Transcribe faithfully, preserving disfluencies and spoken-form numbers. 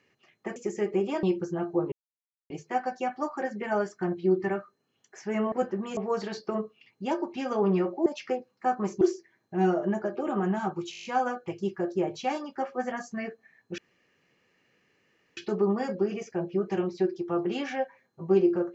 Так с этой Леной познакомились. Так как я плохо разбиралась в компьютерах, к своему вот возрасту, я купила у нее курочкой, как мы с ней, на котором она обучала таких, как я, чайников возрастных, чтобы мы были с компьютером все-таки поближе, были как-то